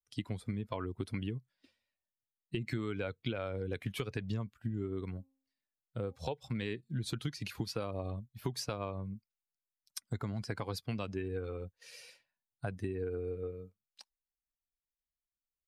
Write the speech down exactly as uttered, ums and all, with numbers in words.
qui est consommé par le coton bio, et que la, la, la culture était bien plus euh, comment, euh, propre, mais le seul truc c'est qu'il faut que ça, il faut que ça, euh, comment, que ça corresponde à des, euh, à des, euh,